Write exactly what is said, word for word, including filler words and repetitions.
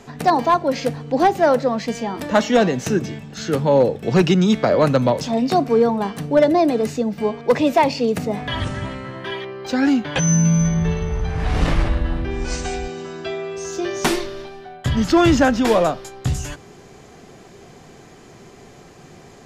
但我发过誓不会再有这种事情。他需要点刺激，事后我会给你一百万担保。钱就不用了，为了妹妹的幸福，我可以再试一次。佳丽，欣欣，你终于想起我了。